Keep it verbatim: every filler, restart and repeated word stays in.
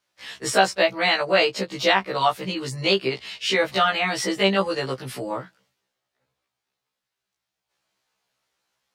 The suspect ran away, took the jacket off, and he was naked. Sheriff Don Aaron says they know who they're looking for.